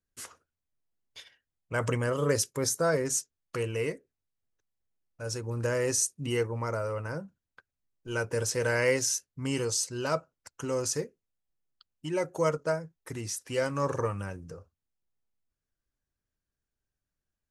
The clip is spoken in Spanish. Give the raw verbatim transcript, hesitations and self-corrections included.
La primera respuesta es Pelé, la segunda es Diego Maradona, la tercera es Miroslav Klose y la cuarta Cristiano Ronaldo.